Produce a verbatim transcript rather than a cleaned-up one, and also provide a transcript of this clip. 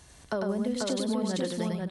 A Windows just one another thing.